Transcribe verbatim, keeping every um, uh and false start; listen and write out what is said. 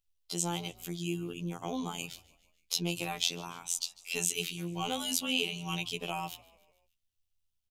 design it for you in your own life to make it actually last. Because if you want to lose weight and you want to keep it off,